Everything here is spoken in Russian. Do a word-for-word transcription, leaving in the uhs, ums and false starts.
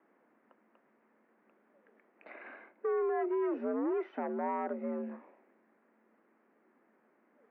Ненавижу, Миша Марвин.